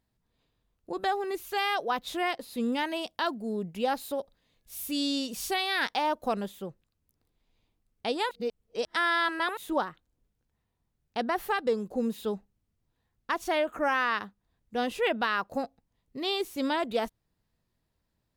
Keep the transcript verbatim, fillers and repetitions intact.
Wobehunu sɛ wakyerɛ sunwane agu dua so si hyɛn a ɛrekɔ no so. Ɛyɛ de anam so a ɛbɛfa benkum so. Akyɛre koraa, dɔnhwere baako ne sima aduasa